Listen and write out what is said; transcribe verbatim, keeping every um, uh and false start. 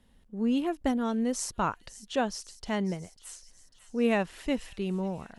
We have been on this spot just ten minutes. We have fifty more.